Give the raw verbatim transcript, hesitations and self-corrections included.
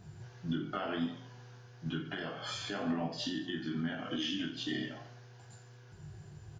De Paris, de père Ferblantier et de mère Giletière.